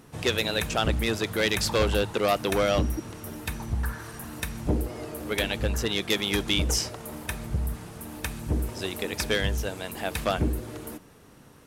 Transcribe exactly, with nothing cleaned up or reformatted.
giving electronic music great exposure throughout the world. We're gonna continue giving you beats so you can experience them and have fun.